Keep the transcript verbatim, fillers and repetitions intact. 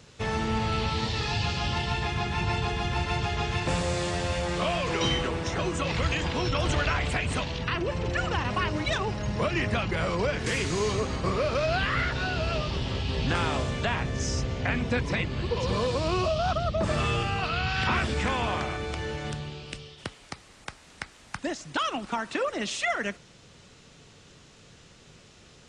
no, you don't. Chozo for this bulldozer and I say so. I wouldn't do that if I were you. What are you talking about? Now that's entertainment. Encore! This Donald cartoon is sure to...